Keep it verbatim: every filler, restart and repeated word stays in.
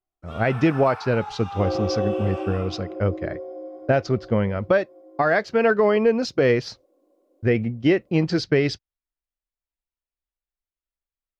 I did watch that episode twice on the second way through. I was like, okay, that's what's going on. But our X-Men are going into space. They get into space